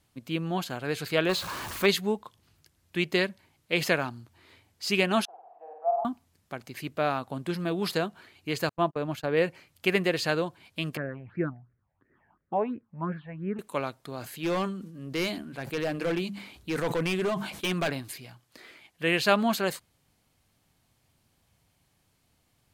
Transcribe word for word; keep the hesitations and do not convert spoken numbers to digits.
Emitimos a las redes sociales Facebook, Twitter e Instagram. Síguenos, participa con tus me gusta y de esta forma podemos saber qué te ha interesado en cada edición. Hoy vamos a seguir con la actuación de Raquel Androli y Rocco Nigro en Valencia. Regresamos a la